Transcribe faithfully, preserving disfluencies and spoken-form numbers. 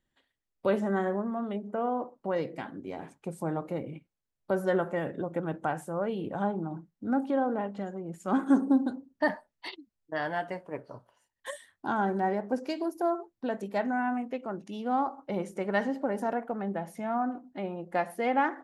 pues en algún momento puede cambiar, que fue lo que, pues de lo que, lo que me pasó y, ay, no, no quiero hablar ya de eso. No, no te preocupes. Ay, Nadia, pues qué gusto platicar nuevamente contigo. Este, gracias por esa recomendación eh, casera.